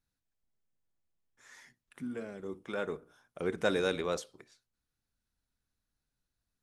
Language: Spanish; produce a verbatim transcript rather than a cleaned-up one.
Claro, claro. A ver, dale, dale, vas pues.